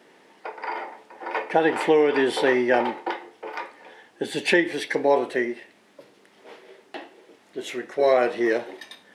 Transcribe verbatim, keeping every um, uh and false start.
Cutting fluid is the um, is the cheapest commodity that's required here.